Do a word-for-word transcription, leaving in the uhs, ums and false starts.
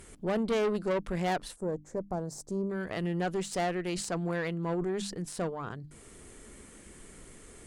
One day we go perhaps for a trip on a steamer, and another Saturday somewhere in motors, and so on.